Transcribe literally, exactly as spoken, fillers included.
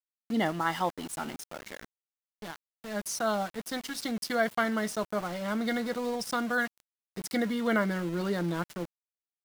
you know, my healthy sun exposure. Yeah, it's uh, it's interesting too. I find myself, if I am gonna get a little sunburn, it's gonna be when I'm in a really unnatural